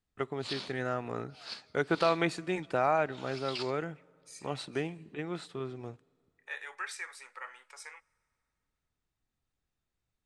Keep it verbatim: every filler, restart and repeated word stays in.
pra eu comecei a treinar, mano. É que eu tava meio sedentário, mas agora, Sim. nossa, bem, bem gostoso, mano. É, eu percebo, assim, pra mim tá sendo